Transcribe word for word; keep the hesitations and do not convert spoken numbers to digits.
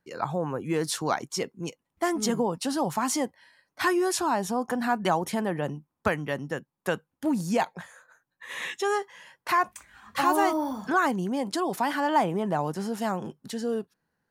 然后我们约出来见面，但结果就是我发现他约出来的时候跟他聊天的人本人的的不一样，就是他他在 LINE 里面、oh. 就是我发现他在 LINE 里面聊的就是非常就是